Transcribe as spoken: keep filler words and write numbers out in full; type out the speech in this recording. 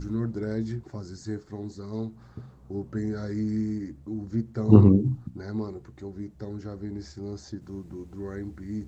Junior Dredd, fazer esse refrãozão, o, aí o Vitão, uhum. né, mano? Porque o Vitão já veio nesse lance do, do, do R and B,